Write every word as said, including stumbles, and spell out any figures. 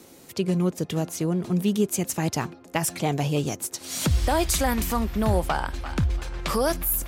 Notsituation. Und wie geht's jetzt weiter? Das klären wir hier jetzt. Deutschlandfunk Nova. Kurz